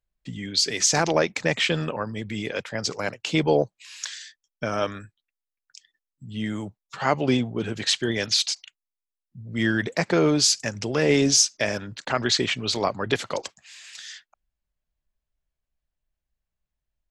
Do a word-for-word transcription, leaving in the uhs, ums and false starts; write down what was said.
use a satellite connection or maybe a transatlantic cable, um, you probably would have experienced weird echoes and delays, and conversation was a lot more difficult.